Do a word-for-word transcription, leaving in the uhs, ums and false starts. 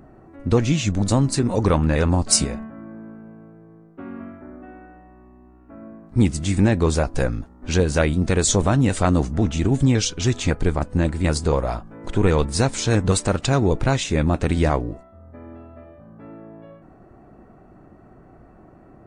Do dziś budzącym ogromne emocje. Nic dziwnego zatem, że zainteresowanie fanów budzi również życie prywatne gwiazdora, które od zawsze dostarczało prasie materiału.